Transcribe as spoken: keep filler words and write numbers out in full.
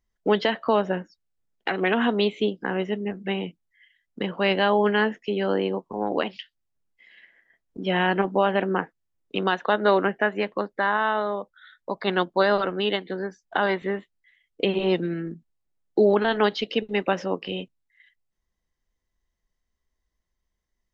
muchas cosas. Al menos a mí sí, a veces me, me, me juega unas que yo digo como, bueno, ya no puedo hacer más. Y más cuando uno está así acostado o que no puede dormir. Entonces, a veces em, hubo una noche que me pasó que